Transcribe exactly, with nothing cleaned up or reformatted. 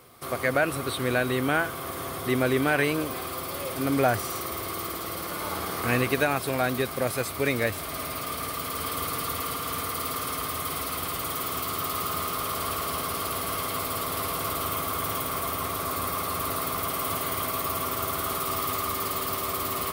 Pakai ban seratus sembilan puluh lima lima puluh lima ring enam belas. Nah, ini kita langsung lanjut proses puring, guys.